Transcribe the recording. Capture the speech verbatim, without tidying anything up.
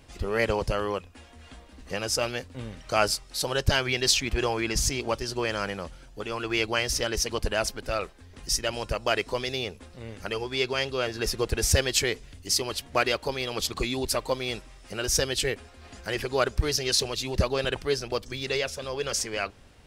it red out the road. You understand me? Because mm. some of the time we in the street, we don't really see what is going on, you know. But the only way you go and see unless you go to the hospital, you see the amount of body coming in. Mm. And the only way you go and go unless you go to the cemetery, you see how much body are coming in, how much little youths are coming in, in the cemetery. And if you go to the prison, you see how much youth are going to the prison. But we either yes or no, we don't see where